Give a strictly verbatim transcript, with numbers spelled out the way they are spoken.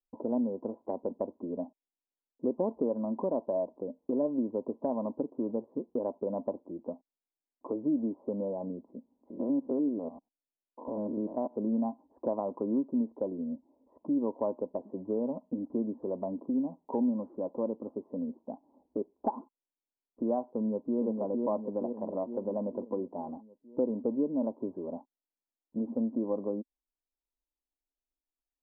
che la metro sta per partire. Le porte erano ancora aperte e l'avviso che stavano per chiudersi era appena partito. Così disse ai miei amici: ci penso io. Con la felina scavalco gli ultimi scalini, schivo qualche passeggero in piedi sulla banchina come uno sciatore professionista e tac! Piazzo il mio piede tra le porte della carrozza della metropolitana per impedirne la chiusura. Mi sentivo orgoglioso